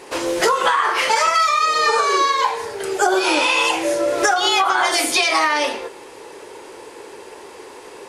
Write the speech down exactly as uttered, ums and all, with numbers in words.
Come back! The Father Jedi!